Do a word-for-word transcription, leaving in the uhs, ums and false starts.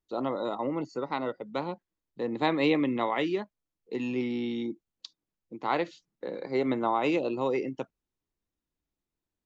بس انا عموما السباحه انا بحبها، لان فاهم هي من النوعيه اللي انت عارف، آه، هي من النوعيه اللي هو ايه، انت